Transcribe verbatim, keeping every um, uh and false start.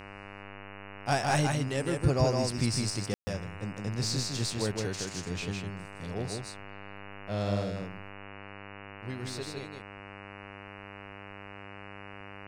I, I had never put all these pieces together, and, and this is just where church tradition fails. Um, we were sitting